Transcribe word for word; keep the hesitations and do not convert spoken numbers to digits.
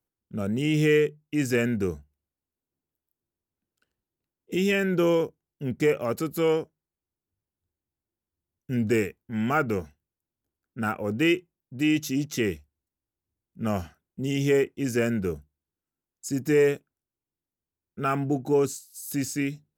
nọ n'ihe ize ndụ. Ihe ndụ nke ọtụtụ nde mmadụ na ụdị dị iche iche nọ n'ihe ize ndụ site na mgbugo osisi